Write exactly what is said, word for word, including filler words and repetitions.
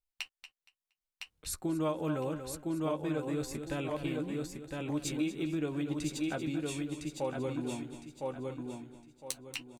Skundwa olor, skundwa biro dhi osiptal kiny, dhi osiptal buchgi ibiro winj tich abich, odwa duong', odwa duong'.